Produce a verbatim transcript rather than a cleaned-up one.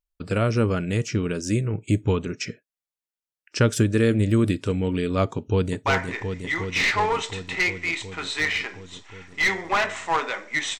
odražava nečiju razinu i područje. Čak su i drevni ljudi to mogli lako podnijeti. You chose to take these positions. You went for them. You